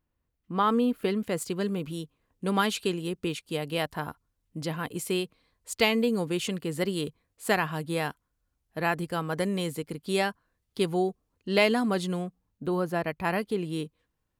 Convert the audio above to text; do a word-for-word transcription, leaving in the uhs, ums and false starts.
مامی film festival میں بھی نمائش کے لیے پیش کیا گیا تھا جہاں اسے اسٹینڈنگ اوویشن کے ذریعے سراہا گیا رادھیکا مدن نے ذکر کیا کہ وہ لیلا مجنوں دو ہزار اٹھارہ کے لیے